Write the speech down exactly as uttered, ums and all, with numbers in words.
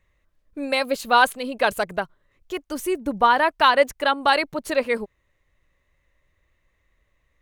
ਮੈਂ ਵਿਸ਼ਵਾਸ ਨਹੀਂ ਕਰ ਸਕਦਾ ਕੀ ਤੁਸੀਂ ਦੁਬਾਰਾ ਕਾਰਜਕ੍ਰਮ ਬਾਰੇ ਪੁੱਛ ਰਹੇ ਹੋ!